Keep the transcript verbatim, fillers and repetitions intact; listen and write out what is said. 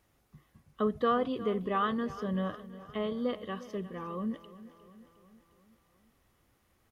Autori del brano sono L. Russell Brown